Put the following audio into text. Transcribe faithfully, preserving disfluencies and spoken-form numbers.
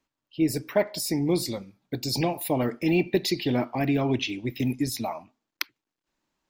He is a practicing Muslim but does not follow any particular ideology within Islam.